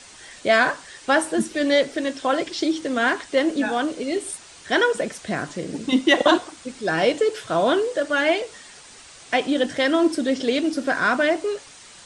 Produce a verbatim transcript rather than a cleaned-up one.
Ja, was das für eine, für eine tolle Geschichte macht, denn ja. Yvonne ist Trennungsexpertin ja. und begleitet Frauen dabei, ihre Trennung zu durchleben, zu verarbeiten,